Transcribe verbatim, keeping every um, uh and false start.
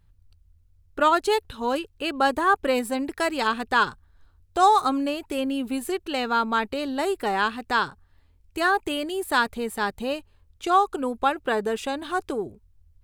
Project હોય એ બધા present કર્યા હતા, તો અમને તેની વિઝિટ લેવા માટે લઈ ગયા હતા, ત્યાં તેની સાથે સાથે ચોકનું પણ પ્રદર્શન હતું.